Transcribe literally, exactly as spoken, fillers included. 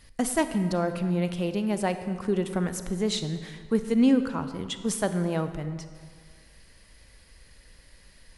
A second door communicating, as I concluded from its position, with the new cottage was suddenly opened.